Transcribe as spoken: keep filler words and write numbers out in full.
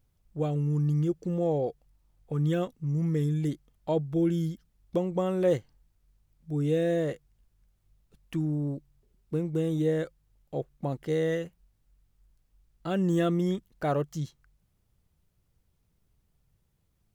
wanguning kumo onia ngumeile obori gbangban le boye tu gbengben ye okpanke aniami karoti